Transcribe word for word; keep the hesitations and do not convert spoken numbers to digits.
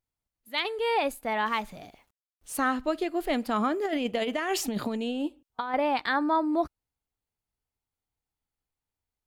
زنگ استراحته. صحبا که گفت امتحان داری، داری درس میخونی؟ آره اما مخ